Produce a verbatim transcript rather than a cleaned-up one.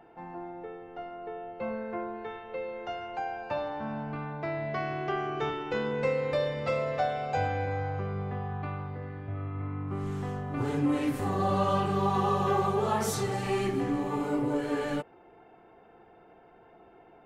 When we follow our Savior.